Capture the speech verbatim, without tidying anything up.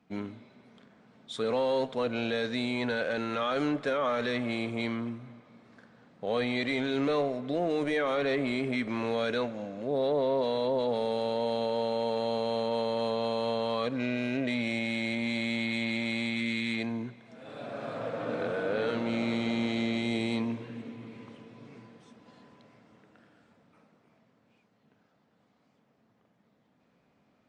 صراط الذين أنعمت عليهم غير المغضوب عليهم ولا الضالين آمين.